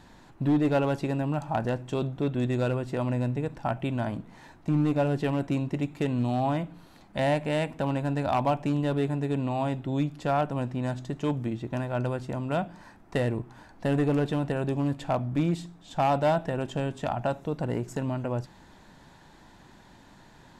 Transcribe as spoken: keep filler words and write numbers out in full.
দুই দিয়ে কালো পাচ্ছি এখান থেকে আমরা হাজার চোদ্দো, দুই দিয়ে কালো পাচ্ছি আমরা এখান থেকে থার্টি নাইন, তিন দিয়ে কালো পাচ্ছি আমরা তিন তিরিক্ষে নয়, এক এক, তার মানে এখান থেকে আবার তিন যাবে, এখান থেকে নয় দুই চার, তার মানে তিন আসছে চব্বিশ, এখানে কালো পাচ্ছি আমরা তেরো, তেরো দিয়ে কালো পাচ্ছি আমরা তেরো দুগুণে ছাব্বিশ, সাদা তেরো ছয় হচ্ছে আটাত্তর, তাহলে এক্সের মানটা পাচ্ছি